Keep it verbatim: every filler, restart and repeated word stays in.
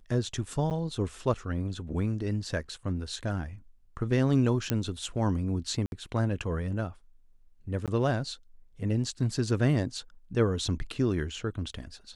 As to falls or flutterings of winged insects from the sky, prevailing notions of swarming would seem explanatory enough. Nevertheless, in instances of ants, there are some peculiar circumstances.